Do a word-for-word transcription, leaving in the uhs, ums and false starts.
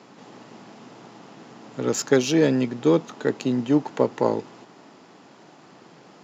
расскажи анекдот как индюк попал